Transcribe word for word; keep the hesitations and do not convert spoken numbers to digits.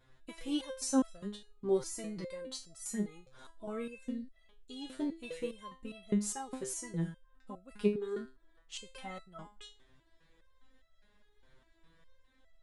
If he had suffered, more sinned against than sinning, or even, even if he had been himself a sinner, a wicked man, she cared not.